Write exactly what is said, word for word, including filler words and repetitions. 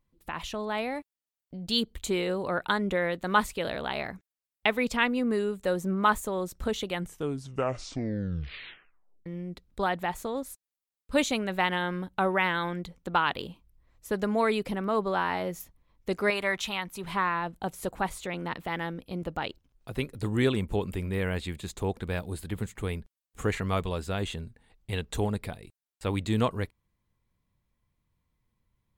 fascial layer, deep to or under the muscular layer. Every time you move, those muscles push against those vessels and blood vessels, pushing the venom around the body. So the more you can immobilize, the greater chance you have of sequestering that venom in the bite. I think the really important thing there, as you've just talked about, was the difference between pressure immobilization and a tourniquet. So we do not recommend